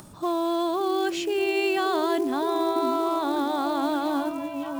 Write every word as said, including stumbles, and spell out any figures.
होशियाना